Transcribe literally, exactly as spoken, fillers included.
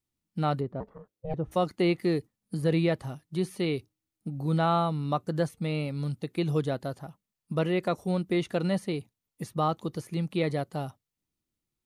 ना देता था। ये तो फ़क़्त एक ज़रिया था जिससे गुनाह मक़दस में मुंतकिल हो जाता था। बर्रे का खून पेश करने से इस बात को तस्लीम किया जाता